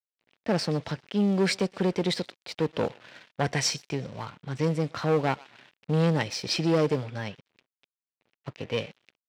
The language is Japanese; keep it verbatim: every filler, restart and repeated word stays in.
ただそのパッキングしてくれてる人と人と私っていうのは、まあ、全然顔が見えないし知り合いでもないわけで、